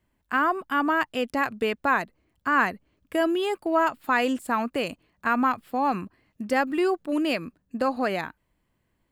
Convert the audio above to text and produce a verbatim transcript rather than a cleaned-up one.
ᱟᱢ ᱟᱢᱟᱜ ᱮᱴᱟᱜ ᱵᱮᱯᱟᱨ ᱟᱨ ᱠᱟᱹᱢᱤᱭᱟᱹ ᱠᱚᱣᱟᱜ ᱯᱷᱟᱭᱤᱞ ᱥᱟᱶᱛᱮ ᱟᱢᱟᱜ ᱯᱷᱚᱨᱢ ᱰᱚᱵᱽᱞᱤᱭᱩ ᱯᱩᱱ ᱮᱢ ᱫᱚᱦᱚᱭᱟ ᱾